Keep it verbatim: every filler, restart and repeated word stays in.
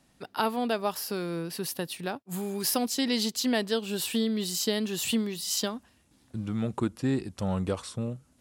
Avant d'avoir ce, ce statut-là, vous vous sentiez légitime à dire « je suis musicienne, je suis musicien ». De mon côté, étant un garçon,